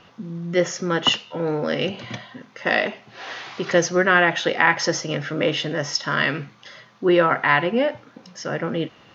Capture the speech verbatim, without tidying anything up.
this much only. Okay, because we're not actually accessing information this time. We are adding it, so I don't need